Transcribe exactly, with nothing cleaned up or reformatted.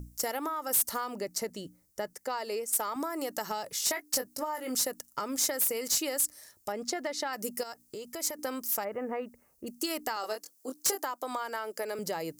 चरमावस्थां गच्छति तत्काले सामान्यतः षट्चत्वारिंशत् अंश सेल्सियस् पञ्चदशाधिक एकशतं फ़ैरन्हैट् इत्येतावत् उच्चतापमानाङ्कनं जायते।